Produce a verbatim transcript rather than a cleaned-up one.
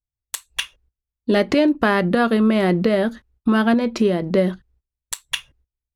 Latin pa adoki me adek mwakne tye adek.